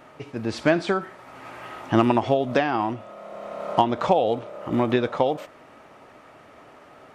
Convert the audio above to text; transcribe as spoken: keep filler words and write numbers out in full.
The dispenser, and I'm going to hold down on the cold. I'm going to do the cold.